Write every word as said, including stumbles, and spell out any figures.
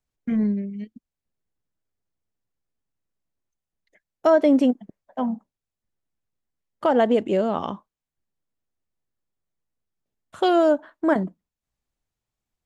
อืมเออจริงๆต้องกฎระเบียบเยอะเหรอคือเหมือน